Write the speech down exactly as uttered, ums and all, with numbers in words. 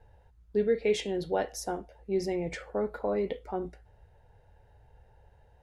Lubrication is wet sump using a trochoid pump.